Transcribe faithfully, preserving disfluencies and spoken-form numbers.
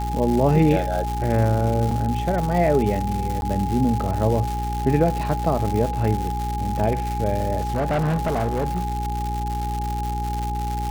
والله آه انا مش فارقه معايا قوي يعني، بنزين من كهرباء. في دلوقتي حتى عربيات هايبرد، انت عارف آه سمعت عنها انت العربيات دي؟